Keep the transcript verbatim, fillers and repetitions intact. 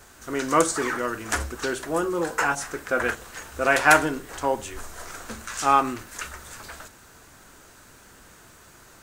I mean, most of it you already know, but there's one little aspect of it that I haven't told you. Um,